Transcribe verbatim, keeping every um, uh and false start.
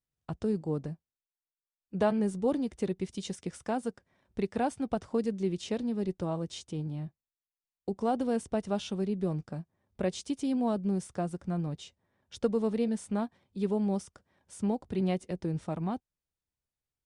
а то и годы. Данный сборник терапевтических сказок прекрасно подходит для вечернего ритуала чтения. Укладывая спать вашего ребенка, прочтите ему одну из сказок на ночь, чтобы во время сна его мозг смог принять эту информацию.